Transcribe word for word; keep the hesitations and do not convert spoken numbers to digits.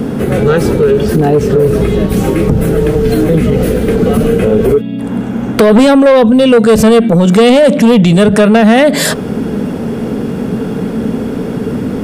Nice place. Nice place. Thank you. तो अभी हम लोग अपने लोकेशन में पहुंच गए हैं। एक्चुअली डिनर करना है।